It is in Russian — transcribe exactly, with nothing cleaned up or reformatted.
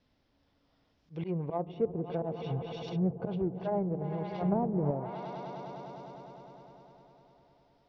Блин, вообще прекрасно. Ты мне скажи, таймер не устанавливал?